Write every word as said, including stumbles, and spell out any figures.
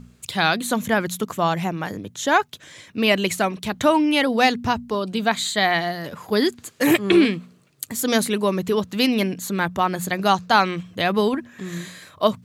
hög som för övrigt står kvar hemma i mitt kök med liksom kartonger och wellpapp och diverse skit mm. som jag skulle gå med till återvinningen som är på andra sidan gatan där jag bor. Mm. Och